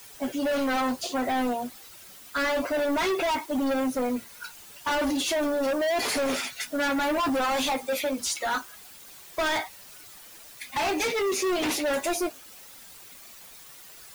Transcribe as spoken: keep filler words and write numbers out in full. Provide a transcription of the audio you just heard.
if you didn't know what I am. I'm including Minecraft videos, and I'll be showing you a little tour around my mobile. I have different stuff, but I have different series about this.